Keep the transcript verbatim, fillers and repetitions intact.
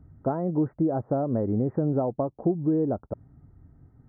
कांय गोश्टी आसा मॅरिनेशन जावपाक खूब वेळ लागता.